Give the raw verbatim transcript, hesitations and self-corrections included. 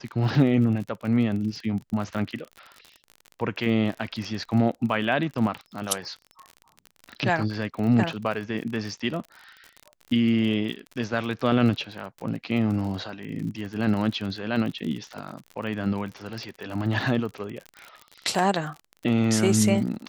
Estoy como en una etapa en mi vida donde estoy un poco más tranquilo, porque aquí sí es como bailar y tomar a la vez. Claro, Entonces hay como claro. muchos bares de, de ese estilo y es darle toda la noche, o sea, pone que uno sale diez de la noche, once de la noche y está por ahí dando vueltas a las siete de la mañana del otro día. Claro, sí, sí. Em,